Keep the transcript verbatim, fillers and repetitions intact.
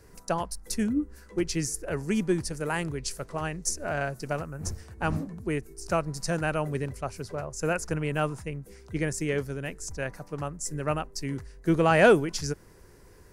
Dart two, which is a reboot of the language for client uh, development, and we're starting to turn that on within Flutter as well. So that's going to be another thing you're going to see over the next uh, couple of months in the run-up to Google I O, which is a